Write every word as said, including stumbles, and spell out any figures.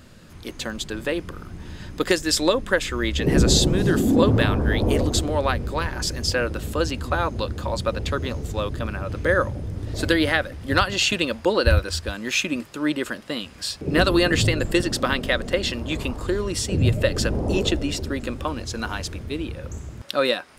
it turns to vapor. Because this low pressure region has a smoother flow boundary, it looks more like glass instead of the fuzzy cloud look caused by the turbulent flow coming out of the barrel. So there you have it. You're not just shooting a bullet out of this gun, you're shooting three different things. Now that we understand the physics behind cavitation, you can clearly see the effects of each of these three components in the high-speed video. Oh yeah,